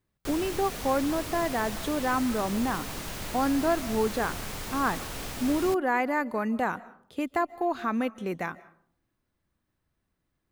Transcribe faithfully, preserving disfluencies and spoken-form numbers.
ᱩᱱᱤ ᱫᱚ ᱠᱚᱨᱱᱚᱛᱟ ᱨᱟᱡᱽᱡᱚ ᱨᱟᱢ ᱨᱚᱢᱱᱟ, ᱚᱱᱫᱷᱚᱨᱚ ᱵᱷᱳᱡᱟ ᱟᱨ ᱢᱩᱨᱩ ᱨᱟᱭᱨᱟ ᱜᱚᱱᱰᱟ ᱠᱷᱮᱛᱟᱵ ᱠᱚ ᱦᱟᱢᱮᱴ ᱞᱮᱫᱟ ᱾